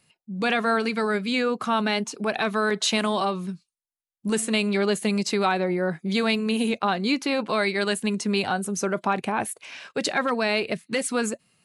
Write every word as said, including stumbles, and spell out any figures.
whatever, leave a review, comment, whatever channel of listening you're listening to. Either you're viewing me on YouTube or you're listening to me on some sort of podcast. Whichever way, if this was